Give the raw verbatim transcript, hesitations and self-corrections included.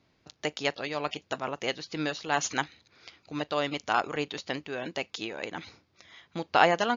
tekijät on jollakin tavalla tietysti myös läsnä, kun me toimitaan yritysten työntekijöinä. Mutta ajatellaan